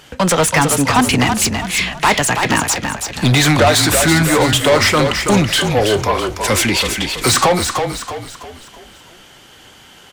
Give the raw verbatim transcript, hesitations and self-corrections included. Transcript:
unseres ganzen Kontinents. Weiter sagt Merz. In diesem Geiste fühlen wir uns Deutschland und Europa verpflichtet. Es kommt